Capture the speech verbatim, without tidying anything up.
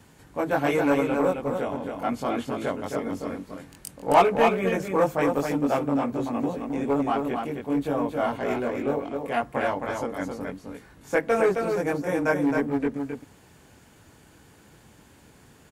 కొంచెం higher level కూడా కొంచెం కన్సాలిడేషన్ వచ్చే అవకాశాలు కనపడుతుంది. వాలటైల్ ఇండెక్స్ కూడా ఫైవ్ పర్సెంట్ దాకా మనం చూస్తున్నాము. ఇది కూడా మార్కెట్ కి కొంచెం ఒక హై లెవెల్ లో క్యాప్ పడే అవకాశాలు కనిపిస్తుంది. సెక్టర్ వైజ్ చూస్తే కనుక ఇందాక